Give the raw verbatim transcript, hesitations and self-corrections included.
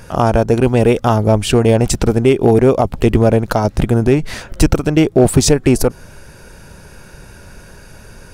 ആരാധകരും ഏറെ ആകാംക്ഷയോടെയാണ് ചിത്രത്തിൻ്റെ ഓരോ അപ്ഡേറ്റും അറിയാൻ കാത്തിരിക്കുന്നത്. ചിത്രത്തിൻ്റെ ഒഫീഷ്യൽ ടീസർ